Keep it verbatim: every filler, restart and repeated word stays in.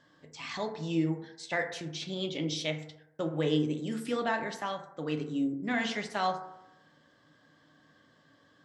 to help you start to change and shift the way that you feel about yourself, the way that you nourish yourself,